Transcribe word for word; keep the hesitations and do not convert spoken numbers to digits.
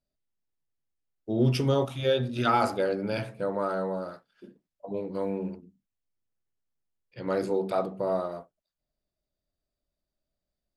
O último é o que é de Asgard, né? Que é uma, é uma, é um, é um- é mais voltado para